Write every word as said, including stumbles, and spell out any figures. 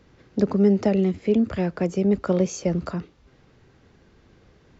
документальный фильм про академика лысенко